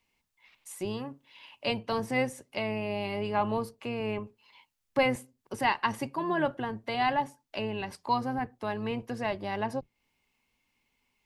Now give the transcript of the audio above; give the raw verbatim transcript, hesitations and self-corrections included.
¿sí? Entonces, eh, digamos que, pues, o sea, así como lo plantea las, en las cosas actualmente, o sea, ya la